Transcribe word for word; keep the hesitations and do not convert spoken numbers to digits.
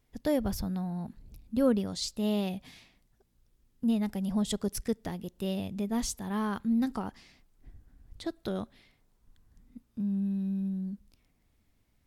例えばその料理をしてね、なんか日本食作ってあげてで出したら、なんかちょっとうーん